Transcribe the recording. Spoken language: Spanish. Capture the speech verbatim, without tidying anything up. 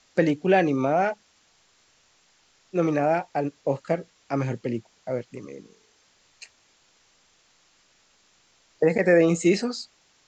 película animada nominada al Oscar a mejor película. A ver, dime. dime. ¿Quieres que te dé incisos?